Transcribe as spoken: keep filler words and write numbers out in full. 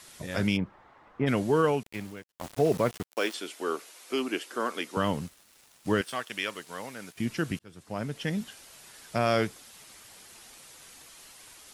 Yeah. I mean, in a world in which a whole bunch of places where food is currently grown, where it's not going to be able to grow in the future because of climate change, uh,